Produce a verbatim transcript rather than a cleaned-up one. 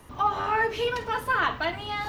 โอ้ยพี่มันประสาทปะเนี่ย